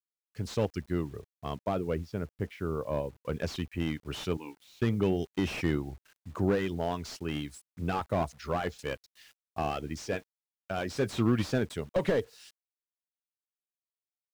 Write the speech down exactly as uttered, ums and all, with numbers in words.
consult the guru. Um, by the way, he sent a picture of an S V P Russillo single issue, gray long sleeve, knockoff dry fit uh, that he sent. Uh, he said Cerruti sent it to him. Okay.